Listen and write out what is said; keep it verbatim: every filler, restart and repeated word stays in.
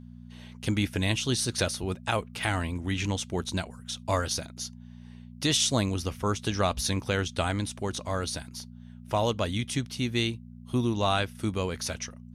can be financially successful without carrying regional sports networks, R S Ns. Dish Sling was the first to drop Sinclair's Diamond Sports R S Ns, followed by YouTube T V, Hulu Live, Fubo, et cetera.